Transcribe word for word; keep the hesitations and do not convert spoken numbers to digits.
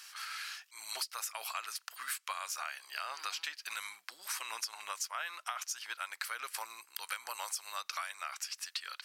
muss das auch alles prüfbar sein. Ja, mhm. Das steht in einem Buch von neunzehnhundertzweiundachtzig, wird eine Quelle von November neunzehnhundertdreiundachtzig zitiert.